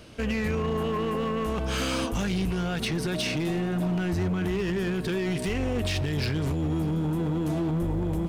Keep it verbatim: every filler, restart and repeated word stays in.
А иначе зачем на земле той вечной живу?